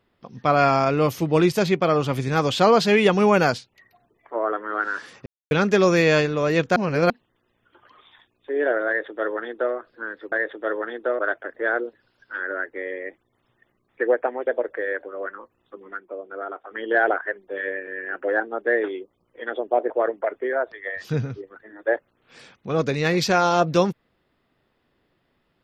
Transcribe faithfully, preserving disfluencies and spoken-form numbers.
para los futbolistas y para los aficionados. Salva Sevilla, muy buenas. Hola, muy buenas. Impresionante lo de, lo de ayer tarde, ¿verdad? Sí, la verdad que es súper bonito, la verdad que es súper bonito, súper especial, la verdad que, que cuesta mucho porque, pues bueno, es un momento donde va la familia, la gente apoyándote y, y no son fácil jugar un partido, así que imagínate. Bueno, teníais a Abdón